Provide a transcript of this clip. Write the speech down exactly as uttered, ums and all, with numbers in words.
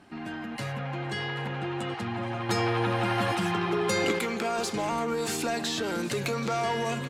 Looking past my reflection, thinking about what